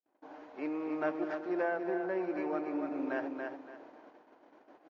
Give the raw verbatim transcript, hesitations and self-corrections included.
إن في اختلاف الليل والنهار